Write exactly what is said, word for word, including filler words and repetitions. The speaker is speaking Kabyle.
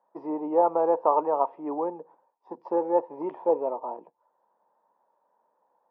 Tiziri mara teɣli ɣef yiwen, tettara-t di lfaderɣal.